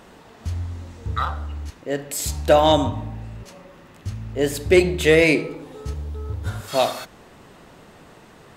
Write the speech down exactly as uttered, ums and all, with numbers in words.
Huh? It's Tom. It's Big J. Fuck.